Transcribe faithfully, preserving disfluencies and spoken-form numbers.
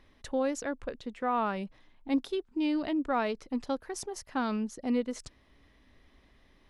Toys are put to dry and keep new and bright until Christmas comes and it is